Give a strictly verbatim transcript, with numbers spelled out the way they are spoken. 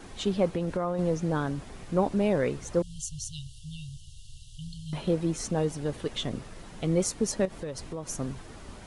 She had been growing as Nun, not Mary, still herself new, under the heavy snows of affliction, and this was her first blossom.